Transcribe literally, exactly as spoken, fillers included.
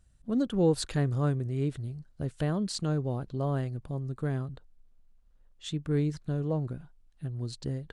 When the dwarfs came home in the evening, they found Snow White lying upon the ground. She breathed no longer and was dead.